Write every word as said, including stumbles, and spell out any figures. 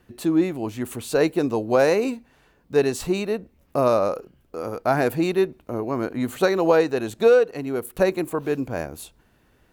Two evils. You've forsaken the way that is heated. Uh, uh, I have heeded, uh, wait a minute, you've forsaken the way that is good, and you have taken forbidden paths.